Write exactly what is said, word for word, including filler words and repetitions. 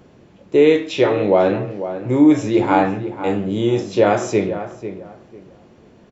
Teh Cheang Wan, Loo Zihan and Yee Chia Hsing.